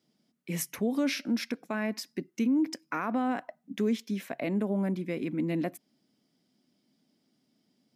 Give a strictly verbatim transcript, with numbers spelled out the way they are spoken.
historisch ein Stück weit bedingt, aber durch die Veränderungen, die wir eben in den letzten